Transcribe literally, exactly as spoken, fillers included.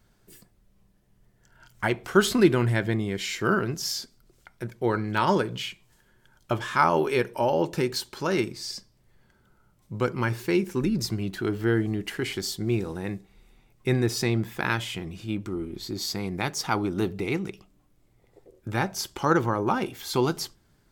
I personally don't have any assurance or knowledge of how it all takes place, but my faith leads me to a very nutritious meal. And in the same fashion, Hebrews is saying that's how we live daily. That's part of our life. So let's